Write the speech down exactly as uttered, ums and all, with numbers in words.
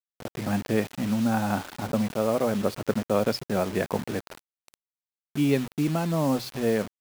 prácticamente en un atomizador o en dos atomizadores se te va el día completo. Y encima nos, eh,